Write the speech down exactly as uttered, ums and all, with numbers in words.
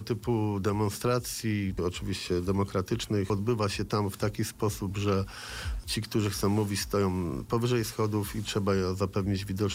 typu demonstracji, oczywiście demokratycznych, odbywa się tam w taki sposób, że ci, którzy chcą mówić, stoją powyżej schodów i trzeba zapewnić widoczność